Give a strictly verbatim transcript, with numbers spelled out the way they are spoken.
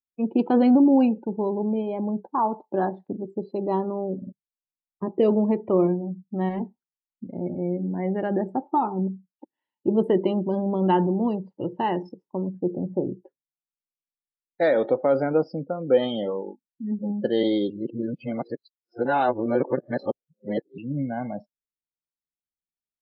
Tem que ir fazendo muito, o volume é muito alto pra acho que você chegar no a ter algum retorno, né. Eh, mas era dessa forma. E você tem man mandado muitos processos? Como que você tem feito? É, eu tô fazendo assim também, eu Uhum. entrei né, mas